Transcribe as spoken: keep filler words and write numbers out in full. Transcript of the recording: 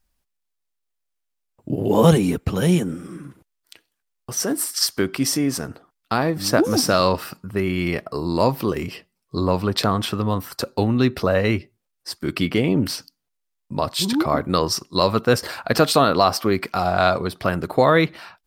What are you playing? Well, since it's spooky season, I've set Ooh. myself the lovely, lovely challenge for the month to only play spooky games. Much to Cardinals' love at this. I touched on it last week. Uh, I was playing The Quarry.